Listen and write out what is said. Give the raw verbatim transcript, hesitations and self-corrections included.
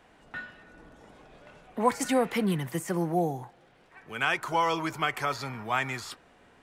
What is your opinion of the Civil War? When I quarrel with my cousin, wine is